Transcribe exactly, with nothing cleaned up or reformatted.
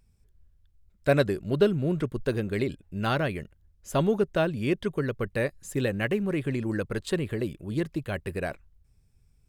தனது முதல் மூன்று புத்தகங்களில், நாராயண் சமூகத்தால் ஏற்றுக்கொள்ளப்பட்ட சில நடைமுறைகளில் உள்ள பிரச்சினைகளை உயர்த்திக் காட்டுகிறார்.